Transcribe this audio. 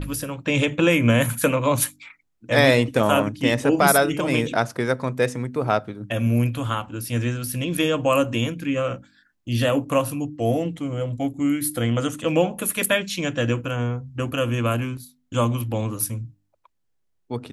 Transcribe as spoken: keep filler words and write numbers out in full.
que você não tem replay, né? Você não consegue. É muito É, engraçado então, tem que essa ou você parada também. realmente As coisas acontecem muito rápido. é muito rápido, assim, às vezes você nem vê a bola dentro e, a- e já é o próximo ponto, é um pouco estranho, mas eu fiquei, é bom que eu fiquei pertinho até, deu pra, deu pra ver vários jogos bons, assim. Porque